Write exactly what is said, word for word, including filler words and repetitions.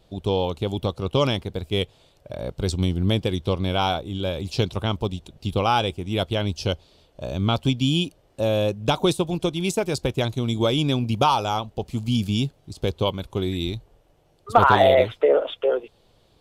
avuto, che ha avuto a Crotone, anche perché eh, presumibilmente ritornerà il, il centrocampo di, titolare, che dirà Pjanic, eh, Matuidi. Eh, da questo punto di vista ti aspetti anche un Higuain e un Dybala un po' più vivi rispetto a mercoledì? Rispetto Ma a eh, spero, spero, di,